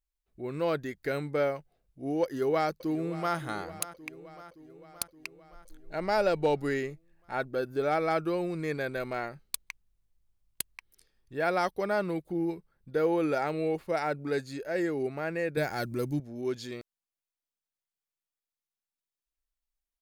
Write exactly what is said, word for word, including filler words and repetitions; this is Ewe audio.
wònɔ ɖi kem be yewoato ŋu mahã. Ema le bɔbɔe, agbledela la ɖo eŋu nɛ nenema. Ya la kɔna nuku ɖewo le amewo ƒe agble dzi eye wòmanɛ ɖe agble bubuwo dzi.